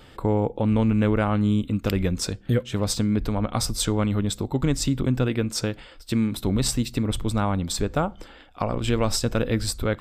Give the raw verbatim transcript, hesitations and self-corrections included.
jako o non-neurální inteligenci. Jo. Že vlastně my to máme asociovaný hodně s tou kognicí, tu inteligenci, s tím, s tou myslí, s tím rozpoznáváním světa, ale že vlastně tady existuje